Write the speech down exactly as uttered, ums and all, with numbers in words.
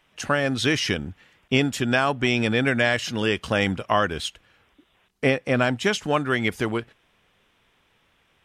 transition into now being an internationally acclaimed artist. And, and I'm just wondering if there would,